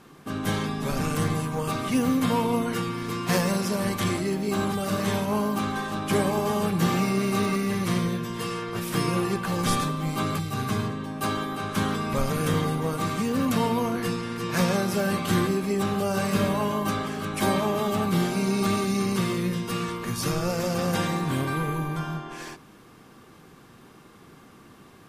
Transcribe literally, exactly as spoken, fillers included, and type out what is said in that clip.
But I only want you more as I give you my all. Draw near, I feel you close to me. But I only want you more as I give you my all. Draw near, 'cause I